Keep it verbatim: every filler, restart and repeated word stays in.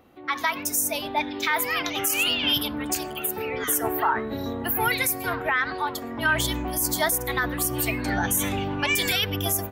I'd like to say that it has been an extremely enriching experience so far. Before this program, entrepreneurship was just another subject to us. But today, because of